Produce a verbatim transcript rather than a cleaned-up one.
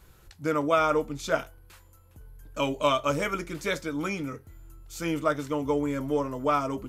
than a wide open shot. Oh, uh, a heavily contested leaner seems like it's going to go in more than a wide open